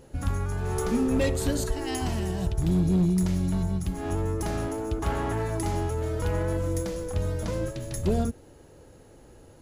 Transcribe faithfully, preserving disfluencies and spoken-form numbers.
makes us happy. The